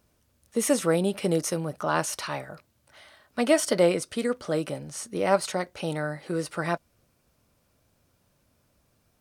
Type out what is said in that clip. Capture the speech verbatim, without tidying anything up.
This is Rainey Knudsen with Glass Tire. My guest today is Peter Plagens, the abstract painter who is perhaps